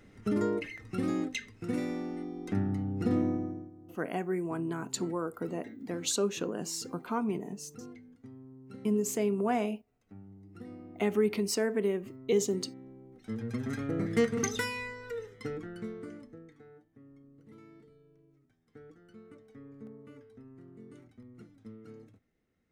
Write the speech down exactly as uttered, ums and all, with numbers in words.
For everyone not to work or that they're socialists or communists. In the same way, every conservative isn't